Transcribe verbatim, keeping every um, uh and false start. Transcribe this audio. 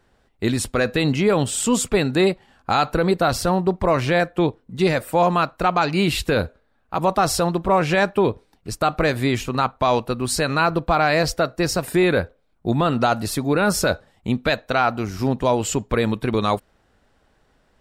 Eles pretendiam suspender a tramitação do projeto de reforma trabalhista. A votação do projeto está previsto na pauta do Senado para esta terça-feira. O mandado de segurança, impetrado junto ao Supremo Tribunal